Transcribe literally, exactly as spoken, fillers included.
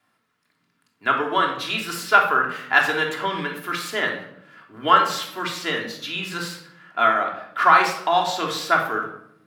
Number one, Jesus suffered as an atonement for sin. Once for sins. Jesus, or Christ also suffered